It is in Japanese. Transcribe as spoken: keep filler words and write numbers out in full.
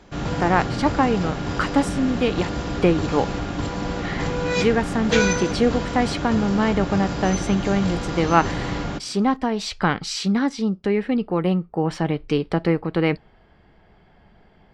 たら社会の片隅でやっていろ。じゅうがつさんじゅうにち、中国大使館の前で行った選挙演説では、シナ大使館、シナ人というふうにこう連呼されていたということで、